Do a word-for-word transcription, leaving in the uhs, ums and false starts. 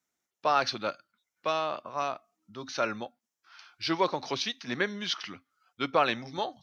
Paradoxalement, je vois qu'en CrossFit, les mêmes muscles, de par les mouvements,